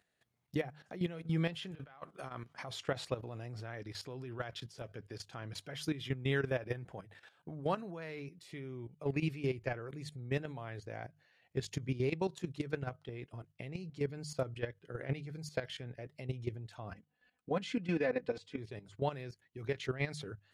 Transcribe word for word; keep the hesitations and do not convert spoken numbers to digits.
Yeah. You know, you mentioned about um, how stress level and anxiety slowly ratchets up at this time, especially as you near that endpoint. One way to alleviate that, or at least minimize that, is to be able to give an update on any given subject or any given section at any given time. Once you do that, it does two things. One is you'll get your answer,